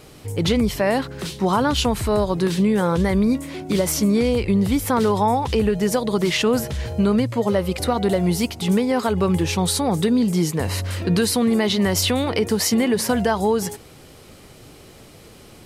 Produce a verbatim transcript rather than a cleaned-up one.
Et Jennifer, pour Alain Chamfort, devenu un ami, il a signé Une vie Saint-Laurent et Le désordre des choses, nommé pour la victoire de la musique du meilleur album de chansons en deux mille dix-neuf. De son imagination est aussi né Le Soldat Rose,